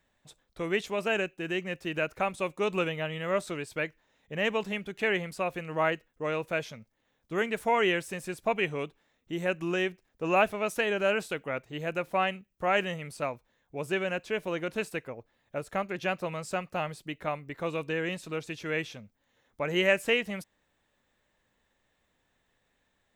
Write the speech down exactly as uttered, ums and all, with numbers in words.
to which was added the dignity that comes of good living and universal respect, enabled him to carry himself in the right royal fashion. During the four years since his puppyhood, he had lived the life of a sated aristocrat. He had a fine pride in himself, was even a trifle egotistical, as country gentlemen sometimes become because of their insular situation. But he had saved himself